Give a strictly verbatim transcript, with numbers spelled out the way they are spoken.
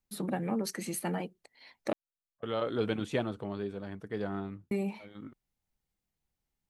acostumbran, ¿no? Los que sí están ahí. Lo- Los venusianos, como se dice, la gente que ya... Sí.